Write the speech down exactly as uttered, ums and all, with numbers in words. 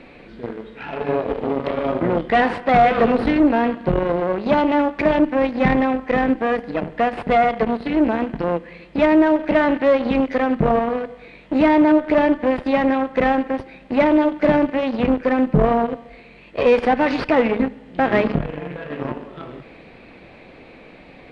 Lucas de manto, já não krampe, já não krampe, Lucas de manto, já não krampe, in krampot, já não krampes, já não krampes, já não krampe, in krampot, et ça va jusqu'à une, pareil.